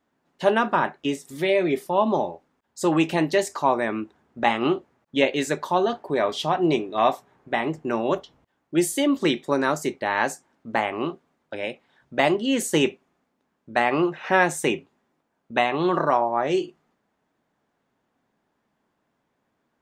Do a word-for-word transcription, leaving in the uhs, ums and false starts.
Thanabat is very formal, so we can just call them bank. Yeah, it's a colloquial shortening of banknote. We simply pronounce it as bank. Okay, bank ยี่สิบ bank ห้าสิบ bank ร้อย